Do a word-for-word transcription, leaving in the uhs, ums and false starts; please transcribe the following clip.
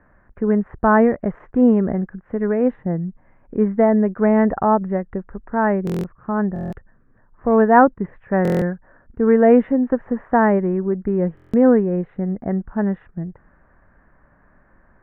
to inspire esteem and consideration, is then the grand object of propriety of conduct. For without this treasure, the relations of society would be a humiliation and punishment.